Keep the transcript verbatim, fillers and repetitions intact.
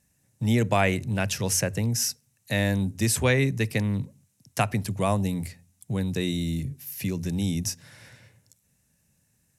nearby natural settings. And this way they can tap into grounding when they feel the need.